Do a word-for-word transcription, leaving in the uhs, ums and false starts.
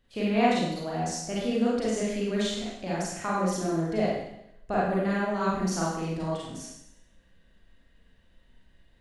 He imagined, alas, that he looked as if he wished to ask how Miss Milner did, but would not allow himself the indulgence.